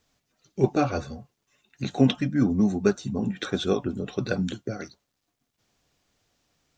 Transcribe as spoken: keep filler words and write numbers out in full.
Auparavant, il contribue au nouveau bâtiment du Trésor de Notre-Dame de Paris.